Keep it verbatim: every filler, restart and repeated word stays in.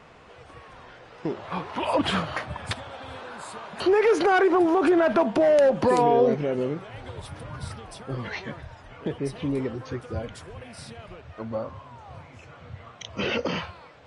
Nigga's not even looking at the ball, bro. Oh shit. Nigga the tic tac. About.